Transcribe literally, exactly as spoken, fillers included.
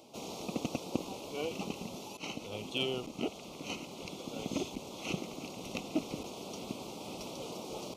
Okay. Thank you.